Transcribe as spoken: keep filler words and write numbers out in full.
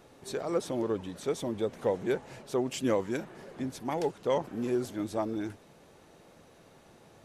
Ale są rodzice, są dziadkowie, są uczniowie, więc mało kto nie jest związany